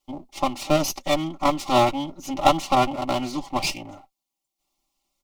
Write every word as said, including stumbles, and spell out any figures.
von First N Anfragen sind Anfragen an eine Suchmaschine.